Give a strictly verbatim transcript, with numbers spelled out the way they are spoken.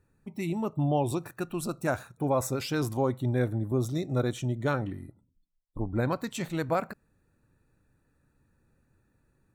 имат мозък като за тях. Това са шест двойки нервни възли, наречени ганглии. Проблемът е, че хлебарката